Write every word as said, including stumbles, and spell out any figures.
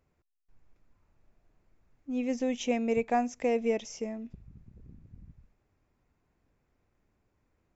невезучие американская версия